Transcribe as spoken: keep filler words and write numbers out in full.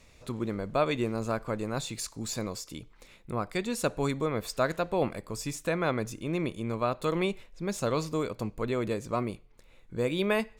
tu budeme baviť je na základe našich skúseností. No a keďže sa pohybujeme v startupovom ekosystéme a medzi inými inovátormi, sme sa rozhodli o tom podeliť aj s vami. Veríme,